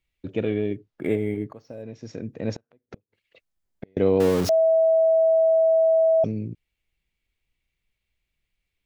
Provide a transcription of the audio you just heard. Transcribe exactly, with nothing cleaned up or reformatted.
cualquier eh, cosa en ese, sen- en ese aspecto. Pero